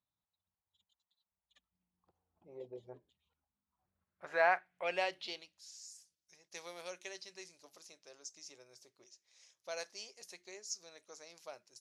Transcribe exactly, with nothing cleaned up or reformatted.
Y entonces, o sea, hola Genix. Te fue mejor que el ochenta y cinco por ciento de los que hicieron este quiz. Para ti, este quiz fue una cosa de infantes.